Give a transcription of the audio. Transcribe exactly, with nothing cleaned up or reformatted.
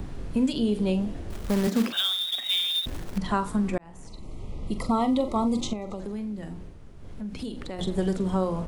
In the evening, when little and half undressed, he climbed up on the chair by the window and peeped out of the little hole.